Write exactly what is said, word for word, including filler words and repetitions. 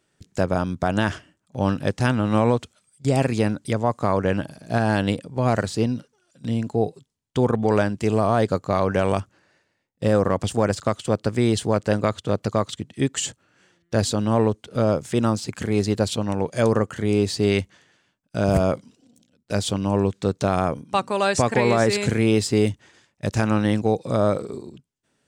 Tävämpänä on, että hän on ollut järjen ja vakauden ääni varsin niin kuin turbulentilla aikakaudella Euroopassa vuodesta kaksituhattaviisi vuoteen kaksituhattakaksikymmentäyksi. Tässä on ollut ö, finanssikriisi, tässä on ollut eurokriisi, ö, tässä on ollut tota, pakolaiskriisi. pakolaiskriisi. Että hän on niin kuin, ö,